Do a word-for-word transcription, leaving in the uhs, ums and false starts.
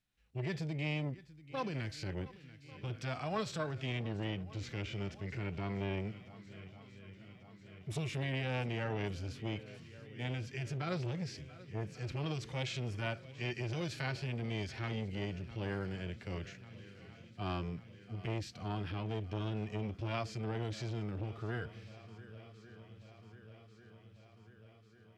We'll get to the game probably next segment, but uh, I want to start with the Andy Reid discussion that's been kind of dominating social media and the airwaves this week, and it's, it's about his legacy. It's, it's one of those questions that is always fascinating to me, is how you gauge a player and, and a coach um, based on how they've done in the playoffs and the regular season in their whole career.